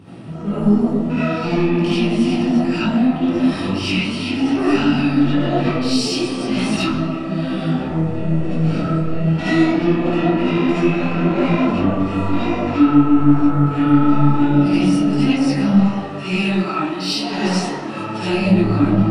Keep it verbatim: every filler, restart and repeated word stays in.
Let's go. The unicorn. Yes. The unicorn.